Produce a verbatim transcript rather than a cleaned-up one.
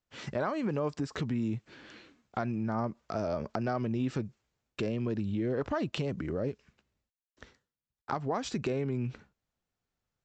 And I don't even know if this could be a nom uh, a nominee for Game of the Year. It probably can't be, right? I've watched the gaming